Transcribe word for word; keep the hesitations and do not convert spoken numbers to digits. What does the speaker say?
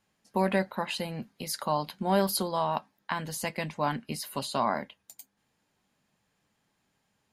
The border crossing is called Moyle Sula and the second one is Fossard.